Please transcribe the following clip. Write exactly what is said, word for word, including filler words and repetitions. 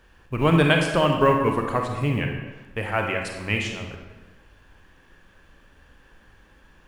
But when the next dawn broke over Cartagena, they had the explanation of it.